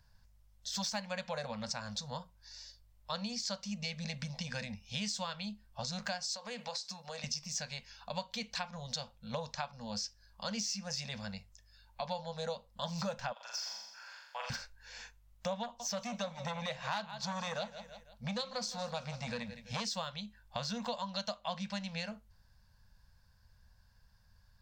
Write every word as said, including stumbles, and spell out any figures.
स्वस्तानीबाटै पढेर भन्न चाहन्छु म। अनि सती देवीले बिन्ती गरिन्, हे स्वामी, हजुरका सबै वस्तु मैले जितिसके, अब के थाप्नुहुन्छ? लौ थाप्नुहोस्। अनि शिवजीले भने, अब म मेरो अङ्ग थाप्छु। तब सती देवीले हात जोडेर विनम्र स्वरमा बिन्ती गरिन्, हे स्वामी, हजुरको अङ्ग त अघि पनि मेरो